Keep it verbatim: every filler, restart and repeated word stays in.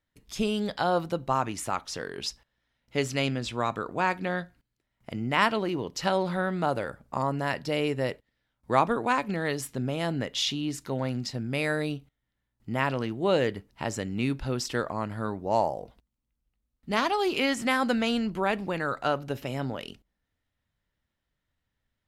king of the Bobby Soxers. His name is Robert Wagner, and Natalie will tell her mother on that day that Robert Wagner is the man that she's going to marry. Natalie Wood has a new poster on her wall. Natalie is now the main breadwinner of the family.